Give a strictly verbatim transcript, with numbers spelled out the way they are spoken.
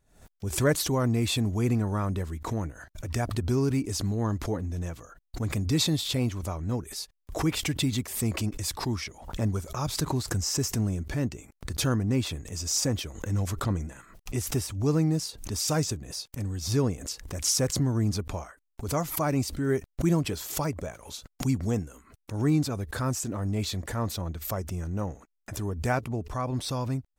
With threats to our nation waiting around every corner, adaptability is more important than ever. When conditions change without notice, quick strategic thinking is crucial. And with obstacles consistently impending, determination is essential in overcoming them. It's this willingness, decisiveness, and resilience that sets Marines apart. With our fighting spirit, we don't just fight battles, we win them. Marines are the constant our nation counts on to fight the unknown. And through adaptable problem solving,